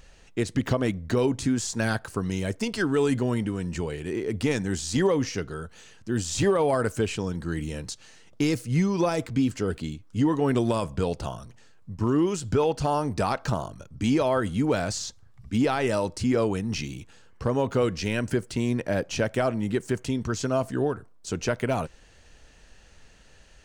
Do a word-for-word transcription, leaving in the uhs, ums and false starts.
It's become a go-to snack for me. I think you're really going to enjoy it. Again, there's zero sugar. There's zero artificial ingredients. If you like beef jerky, you are going to love Biltong. Brus Biltong dot com. B R U S B I L T O N G. Promo code jam fifteen at checkout, and you get fifteen percent off your order. So check it out.